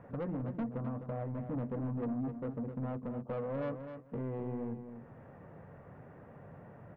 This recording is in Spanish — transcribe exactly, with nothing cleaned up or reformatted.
a ver, imagínate, ¿no? O sea, imagínate el mundialista seleccionado con Ecuador, eh,